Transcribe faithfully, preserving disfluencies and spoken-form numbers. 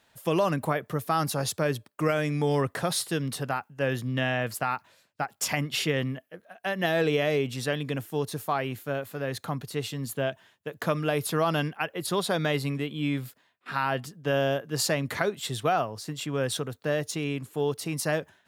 full on and quite profound. So I suppose growing more accustomed to that, those nerves, that that tension at an early age is only going to fortify you for, for those competitions that that come later on. And it's also amazing that you've had the the same coach as well since you were sort of thirteen, fourteen. So